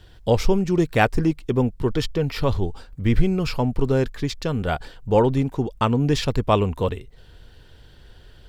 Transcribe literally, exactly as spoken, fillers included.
অসম জুড়ে ক্যাথলিক এবং প্রোটেস্ট্যান্ট সহ বিভিন্ন সম্প্রদায়ের খ্রিস্টানরা বড়দিন খুব আনন্দের সাথে পালন করে।